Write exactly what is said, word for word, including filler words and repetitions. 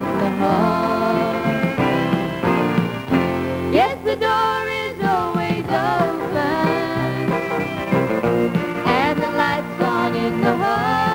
the heart. Yes, the door is always open, and the light's on in the heart.